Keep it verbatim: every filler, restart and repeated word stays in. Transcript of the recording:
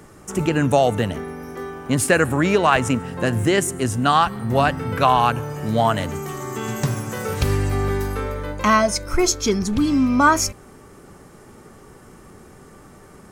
to get involved in it, instead of realizing that this is not what God wanted. As Christians, we must